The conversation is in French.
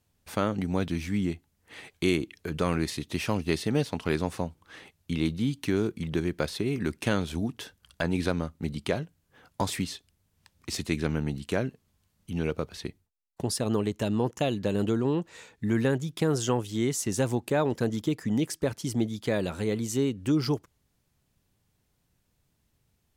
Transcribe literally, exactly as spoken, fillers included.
fin du mois de juillet. Et dans le, cet échange des S M S entre les enfants, il est dit qu'il devait passer le quinze août un examen médical en Suisse. Et cet examen médical, il ne l'a pas passé. Concernant l'état mental d'Alain Delon, le lundi quinze janvier, ses avocats ont indiqué qu'une expertise médicale réalisée deux jours